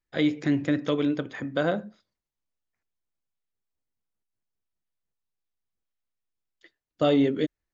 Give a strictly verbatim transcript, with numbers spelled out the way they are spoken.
اي كان كانت التوابل اللي انت بتحبها. طيب